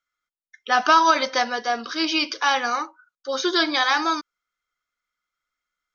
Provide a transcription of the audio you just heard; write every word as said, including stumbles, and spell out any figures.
La parole est à Madame Brigitte Allain, pour soutenir l'amendement